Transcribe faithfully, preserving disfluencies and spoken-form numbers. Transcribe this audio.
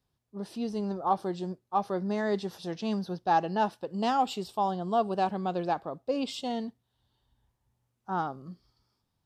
refusing the offer, offer of marriage of Sir James was bad enough, but now she's falling in love without her mother's approbation. Um,